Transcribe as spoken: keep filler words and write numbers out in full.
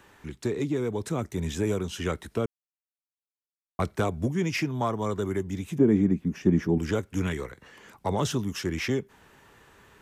birlikte Ege ve Batı Akdeniz'de yarın sıcaklıklar, hatta bugün için Marmara'da bile bir iki derecelik yükseliş olacak düne göre. Ama asıl yükselişi